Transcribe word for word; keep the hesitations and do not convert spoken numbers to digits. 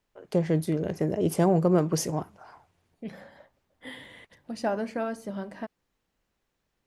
电视剧了。现在以前我根本不喜欢的。我小的时候喜欢看。